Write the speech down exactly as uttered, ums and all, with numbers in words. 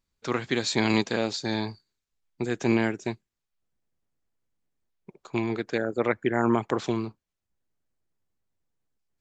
tu respiración y te hace detenerte, como que te hace respirar más profundo.